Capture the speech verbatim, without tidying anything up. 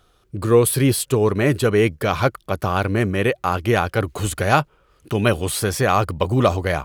Grocery store میں جب ایک گاہک قطار میں میرے آگے آ کر گھس گیا تو میں غصے سے آگ بگولا ہو گیا۔